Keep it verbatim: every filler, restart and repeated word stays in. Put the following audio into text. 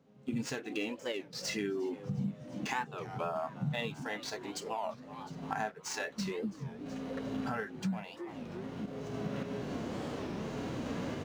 You can set the gameplay to cap of uh, any frame seconds you want. I have it set to one hundred twenty.